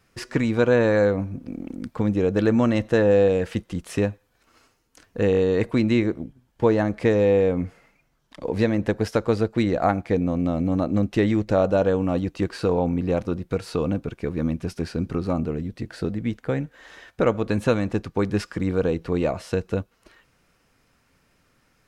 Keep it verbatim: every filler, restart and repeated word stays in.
scrivere, come dire, delle monete fittizie. E, e quindi puoi anche, ovviamente questa cosa qui anche non, non, non ti aiuta a dare una U T X O a un miliardo di persone, perché ovviamente stai sempre usando le U T X O di Bitcoin, però potenzialmente tu puoi descrivere i tuoi asset.